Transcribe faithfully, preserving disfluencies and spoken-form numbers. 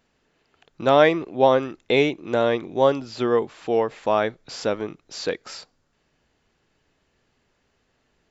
nine one eight nine one zero four five seven six